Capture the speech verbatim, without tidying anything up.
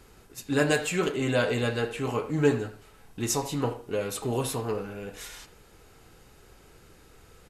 la nature et la, et la nature humaine, les sentiments, la, ce qu'on ressent. Euh,